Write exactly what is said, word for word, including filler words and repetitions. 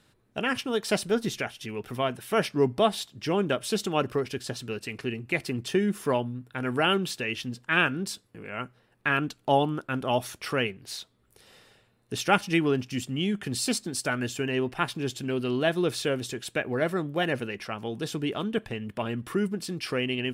A national accessibility strategy will provide the first robust, joined-up, system-wide approach to accessibility, including getting to, from, and around stations and, here we are, and on and off trains. The strategy will introduce new, consistent standards to enable passengers to know the level of service to expect wherever and whenever they travel. This will be underpinned by improvements in training and